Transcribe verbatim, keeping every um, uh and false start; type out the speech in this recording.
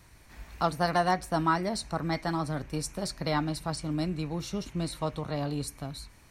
Els degradats de malles permeten als artistes crear més fàcilment dibuixos més fotorealistes.